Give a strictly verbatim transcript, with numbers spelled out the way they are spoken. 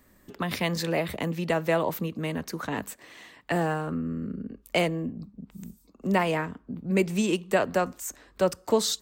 mijn grenzen leg en wie daar wel of niet mee naartoe gaat. Um, en nou ja, met wie ik dat, dat, dat kost